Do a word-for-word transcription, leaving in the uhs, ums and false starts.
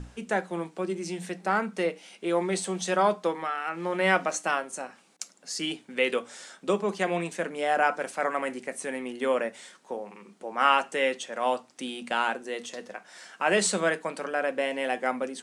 con un po' di disinfettante e ho messo un cerotto, ma non è abbastanza. Sì, vedo. Dopo chiamo un'infermiera per fare una medicazione migliore, con pomate, cerotti, garze, eccetera. Adesso vorrei controllare bene la gamba di